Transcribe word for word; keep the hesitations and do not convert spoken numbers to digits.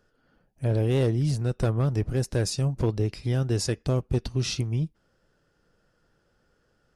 Elle réalise notamment des prestations pour des clients des secteurs pétrochimie,